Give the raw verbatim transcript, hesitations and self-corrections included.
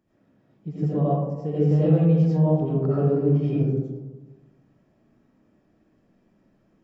It's about thirty-seven minutes walk to Kelulut Hill.